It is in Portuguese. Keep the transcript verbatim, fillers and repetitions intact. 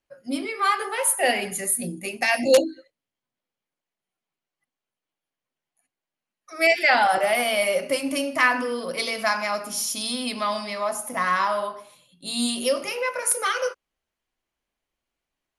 Me mimado bastante, assim, tentado melhora, é, tenho tentado elevar minha autoestima, o meu astral, e eu tenho me aproximado